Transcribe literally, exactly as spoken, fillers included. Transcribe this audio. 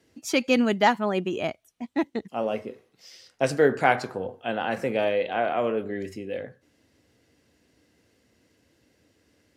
chicken would definitely be it. I like it. That's very practical. And I think I, I, I would agree with you there.